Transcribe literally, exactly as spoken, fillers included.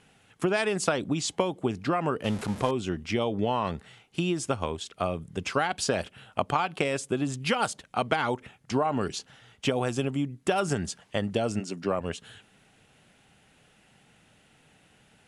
For that insight, we spoke with drummer and composer Joe Wong. He is the host of The Trap Set, a podcast that is just about drummers. Joe has interviewed dozens and dozens of drummers.